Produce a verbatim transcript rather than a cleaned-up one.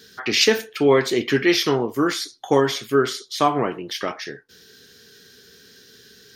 to shift towards a traditional verse-chorus-verse songwriting structure.